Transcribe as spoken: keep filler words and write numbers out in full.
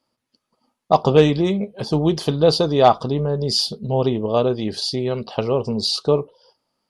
Aqbayli, tewwi-d fell-as ad yeɛqel iman-is, ma ur yebɣi ara ad yefsi am teḥjurt n sskeṛ